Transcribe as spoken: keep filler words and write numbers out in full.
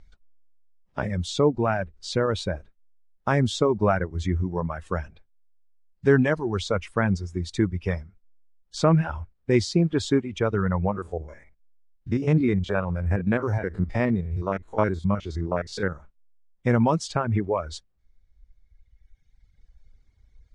I am so glad, Sarah said. I am so glad it was you who were my friend. There never were such friends as these two became. Somehow, they seemed to suit each other in a wonderful way. The Indian gentleman had never had a companion he liked quite as much as he liked Sarah. In a month's time he was,